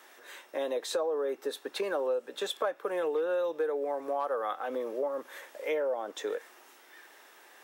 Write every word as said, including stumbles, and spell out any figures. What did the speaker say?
and accelerate this patina a little bit just by putting a little bit of warm water on, I mean warm air onto it.